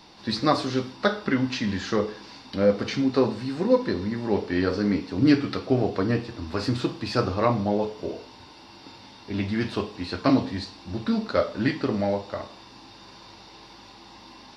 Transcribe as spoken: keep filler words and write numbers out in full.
То есть нас уже так приучили, что э, почему-то в Европе, в Европе я заметил, нету такого понятия там, восемьсот пятьдесят грамм молоко. Или девятьсот пятьдесят. Там вот есть бутылка, литр молока.